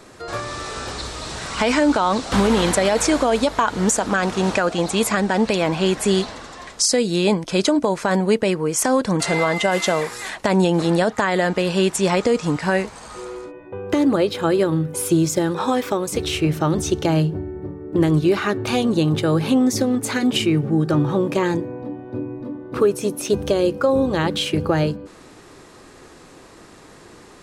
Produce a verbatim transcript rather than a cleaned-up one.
喺香港，每年就有超過一百五十萬件舊電子產品被人棄置。雖然其中部分會被回收同循環再造，但仍然有大量被棄置喺堆填區。單位採用時尚開放式廚房設計，能與客廳營造輕鬆餐廚互動空間。配置設計高雅櫥櫃。